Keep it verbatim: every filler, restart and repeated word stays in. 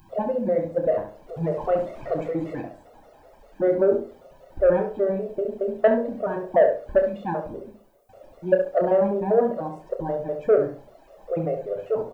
Having Meg the best in a quaint country dress. Meg moved, peremptory, first to find her pretty sharply, yet allowing no one else to blame her truth, we may feel sure.